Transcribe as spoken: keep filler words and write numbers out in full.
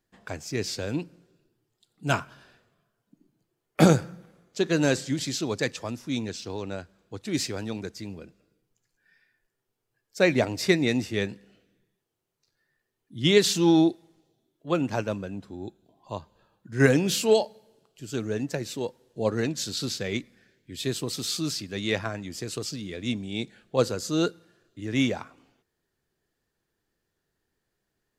感谢神。那这个呢，尤其是我在传福音的时候呢，我最喜欢用的经文，在两千年前，耶稣问他的门徒：“哈，人说，就是人在说，我人子是谁？有些说是施洗的约翰，有些说是耶利米，或者是以利亚。”